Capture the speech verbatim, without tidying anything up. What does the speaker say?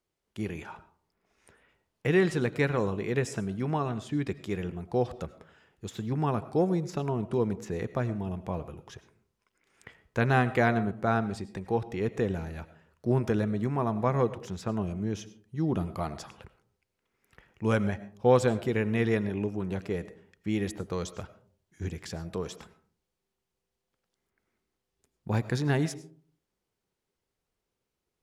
Kirjaa. Edellisellä kerralla oli edessämme Jumalan syytekirjelmän kohta, jossa Jumala kovin sanoin tuomitsee epäjumalan palveluksen. Tänään käännämme päämme sitten kohti etelää ja kuuntelemme Jumalan varoituksen sanoja myös Juudan kansalle. Luemme Hosean kirjan neljännen luvun jakeet viisitoista yhdeksäntoista. Vaikka sinä is...